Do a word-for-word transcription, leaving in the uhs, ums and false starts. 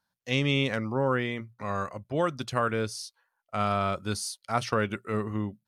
Amy and Rory are aboard the TARDIS, uh, this asteroid uh, who